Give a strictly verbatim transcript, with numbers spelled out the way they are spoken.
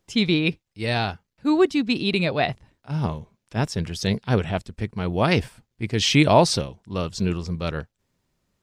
T V. Yeah. Who would you be eating it with? Oh, that's interesting. I would have to pick my wife because she also loves noodles and butter.